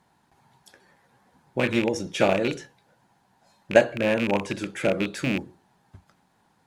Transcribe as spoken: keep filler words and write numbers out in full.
When he was a child, that man wanted to travel too.